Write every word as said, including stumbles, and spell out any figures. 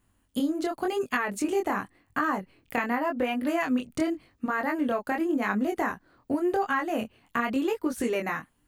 ᱤᱧ ᱡᱚᱠᱷᱚᱱᱤᱧ ᱟᱹᱨᱡᱤ ᱞᱮᱫᱟ ᱟᱨ ᱠᱟᱱᱟᱲᱟ ᱵᱮᱝᱠ ᱨᱮᱭᱟᱜ ᱢᱤᱫᱴᱟᱝ ᱢᱟᱨᱟᱝ ᱞᱚᱠᱟᱨᱤᱧ ᱧᱟᱢ ᱞᱮᱫᱟ ᱩᱱᱫᱚ ᱟᱞᱮ ᱟᱹᱰᱤᱞᱮ ᱠᱩᱥᱤ ᱞᱮᱱᱟ ᱾